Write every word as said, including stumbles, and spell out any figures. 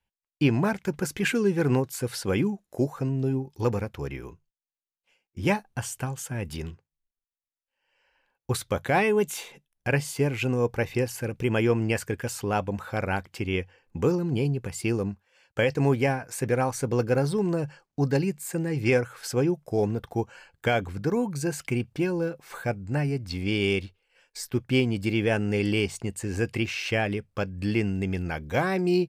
и Марта поспешила вернуться в свою кухонную лабораторию. Я остался один. Успокаивать рассерженного профессора при моем несколько слабом характере было мне не по силам, поэтому я собирался благоразумно удалиться наверх в свою комнатку, как вдруг заскрипела входная дверь. Ступени деревянной лестницы затрещали под длинными ногами,